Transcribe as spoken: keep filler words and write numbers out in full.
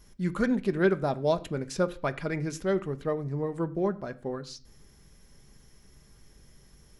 You couldn't get rid of that watchman except by cutting his throat or throwing him overboard by force.